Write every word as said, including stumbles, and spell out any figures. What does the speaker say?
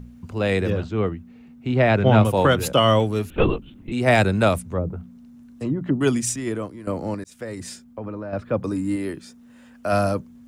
played in yeah. Missouri. He had Former enough over prep there. Star over at Phillips. He had enough, brother. And you could really see it on, you know, on his face over the last couple of years. Uh,